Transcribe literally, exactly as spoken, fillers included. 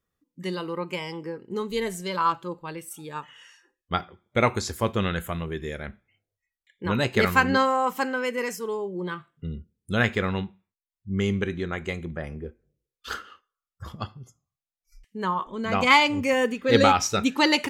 della loro gang. Non viene svelato quale sia. Ma però queste foto non le fanno vedere. No, non è che erano... fanno, fanno vedere solo una. Mm. Non è che erano membri di una gangbang. No, una no. gang di quelle, di quelle